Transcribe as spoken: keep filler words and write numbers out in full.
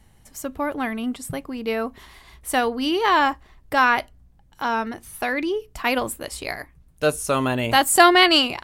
support learning just like we do. So we uh, got um, thirty titles this year. That's so many. That's so many.